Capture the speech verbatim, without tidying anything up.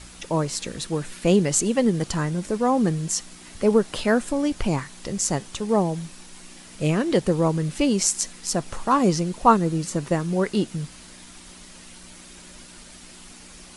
Oysters were famous even in the time of the Romans. They were carefully packed and sent to Rome. And at the Roman feasts, surprising quantities of them were eaten.